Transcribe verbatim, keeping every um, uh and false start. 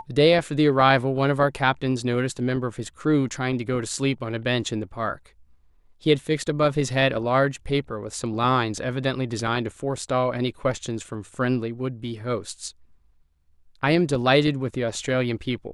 The day after the arrival, one of our captains noticed a member of his crew trying to go to sleep on a bench in the park. He had fixed above his head a large paper with some lines evidently designed to forestall any questions from friendly would-be hosts. I am delighted with the Australian people.